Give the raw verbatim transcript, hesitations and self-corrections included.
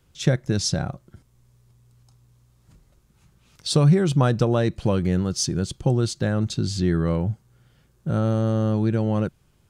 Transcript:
check this out. So here's my delay plugin. Let's see. Let's pull this down to zero. Uh, we don't want it.